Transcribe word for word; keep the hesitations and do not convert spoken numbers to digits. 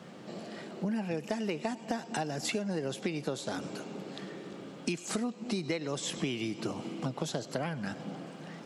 una realtà legata all'azione dello Spirito Santo. I frutti dello Spirito, una cosa strana.